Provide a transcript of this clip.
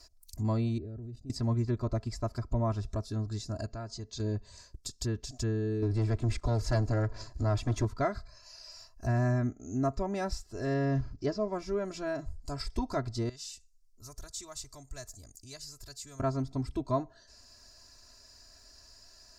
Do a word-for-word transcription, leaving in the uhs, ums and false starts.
moi rówieśnicy mogli tylko o takich stawkach pomarzyć, pracując gdzieś na etacie, czy, czy, czy, czy, czy gdzieś w jakimś call center na śmieciówkach. Natomiast ja zauważyłem, że ta sztuka gdzieś zatraciła się kompletnie i ja się zatraciłem razem z tą sztuką.